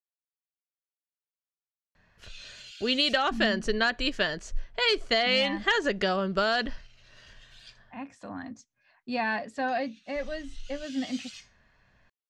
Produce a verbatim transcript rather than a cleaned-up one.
We need offense and not defense. Hey, Thane, yeah. How's it going, bud? Excellent. Yeah, so it it was it was an interesting